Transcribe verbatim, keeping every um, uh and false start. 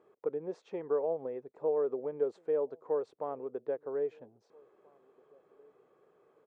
but in this chamber only, the color of the windows failed to correspond with the decorations.